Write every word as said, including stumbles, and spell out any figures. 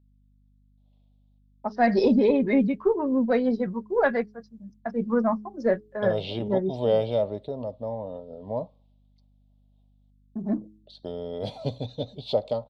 Enfin, et, et- et du coup, vous, vous voyagez beaucoup avec votre, avec vos enfants, vous avez, euh, Euh, j'ai vous avez beaucoup fait. voyagé avec eux maintenant, euh, moi, Mhm. parce que chacun,